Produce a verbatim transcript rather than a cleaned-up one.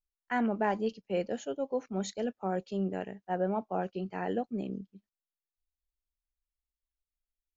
اما بعد یکی پیدا شد و گفت مشکل پارکینگ داره و به ما پارکینگ تعلق نمیگیره.